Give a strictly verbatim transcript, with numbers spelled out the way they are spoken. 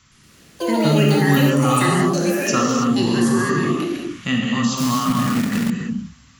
Iran, Iran, and Osman.